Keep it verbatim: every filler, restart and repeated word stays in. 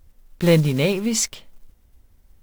Skandinavisk